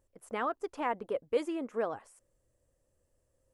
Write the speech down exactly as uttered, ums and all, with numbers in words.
It's now up to Tad to get busy and drill us.